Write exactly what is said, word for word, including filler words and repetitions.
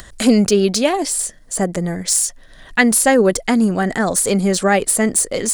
"Indeed, yes," said the nurse. "And so would anyone else in his right senses.